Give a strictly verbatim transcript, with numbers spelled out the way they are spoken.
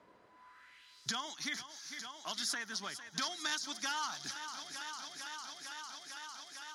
Don't, here, I'll just say it this way. Don't mess with God.